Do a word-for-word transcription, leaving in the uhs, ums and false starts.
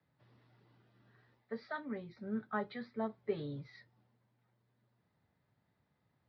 For some reason I just love bees.